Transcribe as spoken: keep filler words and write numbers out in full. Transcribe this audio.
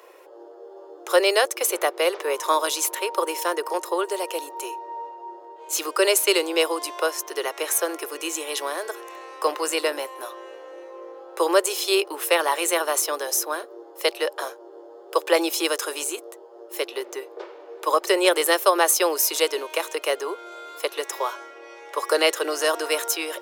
Prenez note que cet appel peut être enregistré pour des fins de contrôle de la qualité. Si vous connaissez le numéro du poste de la personne que vous désirez joindre, composez-le maintenant. Pour modifier ou faire la réservation d'un soin, faites le un. Pour planifier votre visite, faites le deux. Pour obtenir des informations au sujet de nos cartes cadeaux, faites le trois. Pour connaître nos heures d'ouverture